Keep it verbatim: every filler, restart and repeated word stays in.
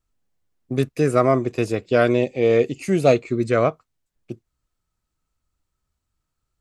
Bittiği zaman bitecek. Yani e, iki yüz I Q bir cevap. Bit-